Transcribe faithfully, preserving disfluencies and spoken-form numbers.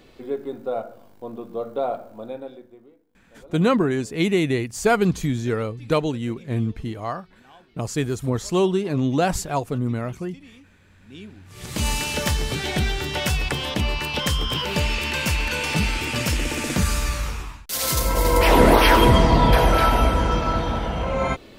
The number is eight eight eight, seven two zero, W N P R. And I'll say this more slowly and less alphanumerically.